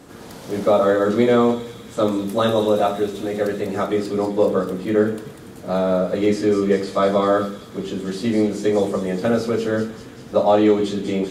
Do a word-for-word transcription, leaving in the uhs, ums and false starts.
We've got our Arduino, some line level adapters to make everything happy so we don't blow up our computer. Uh, a Yaesu E X five R, which is receiving the signal from the antenna switcher, the audio which is being